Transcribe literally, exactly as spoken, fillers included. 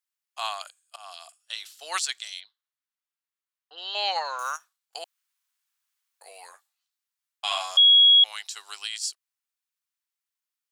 uh, uh, a Forza game, or or or uh, going to release